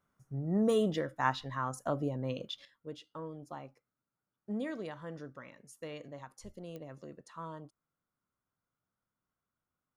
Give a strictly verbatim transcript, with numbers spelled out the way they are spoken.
major fashion house, L V M H, which owns like nearly a hundred brands. They they have Tiffany, they have Louis Vuitton.